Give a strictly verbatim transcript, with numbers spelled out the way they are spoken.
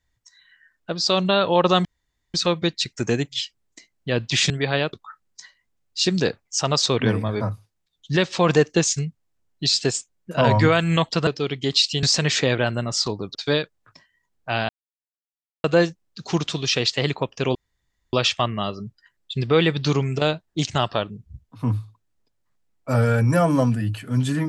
Tabii sonra oradan bir sohbet çıktı dedik. Ya düşün bir hayat. Şimdi sana soruyorum Ne? abi. Ha, Left four Dead'desin. İşte e, tamam. güvenli noktada doğru geçtiğin sene şu evrende nasıl olurdu? Ve e, da kurtuluşa işte helikoptere ulaşman lazım. Şimdi böyle bir durumda ilk ne yapardın? Hı. Ee, ne anlamda ilk? Önceliğim